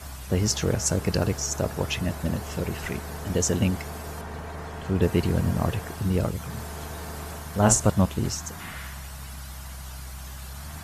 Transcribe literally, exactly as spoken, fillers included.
The history of psychedelics, start watching at minute thirty-three, and there's a link to the video in, an article, in the article. Last but not least,